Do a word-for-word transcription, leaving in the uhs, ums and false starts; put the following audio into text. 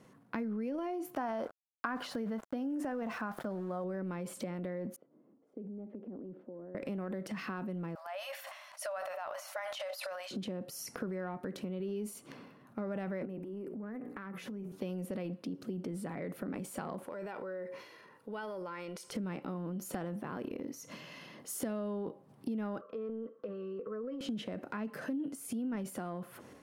I realized that actually the things I would have to lower my standards significantly for in order to have in my life, so whether that was friendships, relationships, career opportunities, or whatever it may be, weren't actually things that I deeply desired for myself or that were well aligned to my own set of values. So, you know, in a relationship, I couldn't see myself